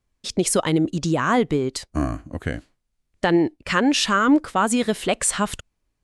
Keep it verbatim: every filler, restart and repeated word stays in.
nicht so einem Idealbild. Ah, okay. Dann kann Scham quasi reflexhaft